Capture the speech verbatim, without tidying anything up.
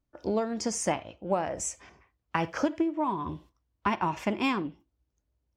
learned to say was, I could be wrong. I often am.